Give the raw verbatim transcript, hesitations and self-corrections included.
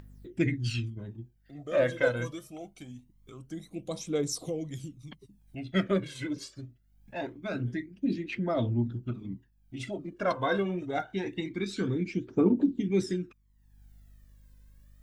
Entendi, velho. Um belo é, dia cara... acordei e falou, ok, eu tenho que compartilhar isso com alguém. Justo. É, velho, tem muita gente maluca por aí. A gente trabalha num lugar que é, que é impressionante o tanto que você